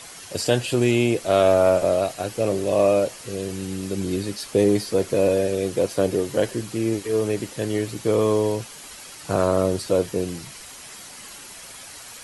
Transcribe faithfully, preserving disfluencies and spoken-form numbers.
Essentially, uh, I've done a lot in the music space. Like I got signed to a record deal maybe ten years ago. Um, so I've been